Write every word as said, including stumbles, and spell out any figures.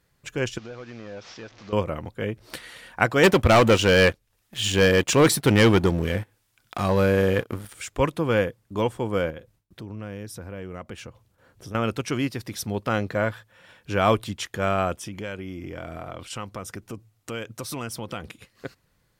Počkaj, ešte dve hodiny, ja si to dohrám, okej? Okay? Ako je to pravda, že, že človek si to neuvedomuje, ale športové, golfové turnaje sa hrajú na pešo. To znamená, to, čo vidíte v tých smotánkach, že autička, cigary a šampanské, to, to, je, to sú len smotánky.